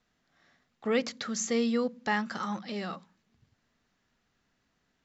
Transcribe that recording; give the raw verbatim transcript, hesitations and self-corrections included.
Great to see you back on air.